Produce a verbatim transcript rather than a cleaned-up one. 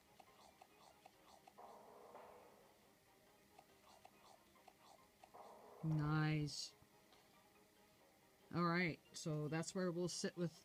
Nice. Alright, so that's where we'll sit with